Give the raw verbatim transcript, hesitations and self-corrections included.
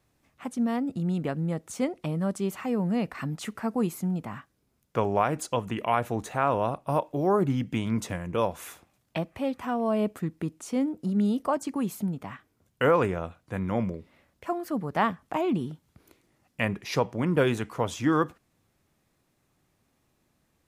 하지만 이미 몇몇은 에너지 사용을 감축하고 있습니다. The lights of the Eiffel Tower are already being turned off. 에펠타워의 불빛은 이미 꺼지고 있습니다. Earlier than normal. 평소보다 빨리. And shop windows across Europe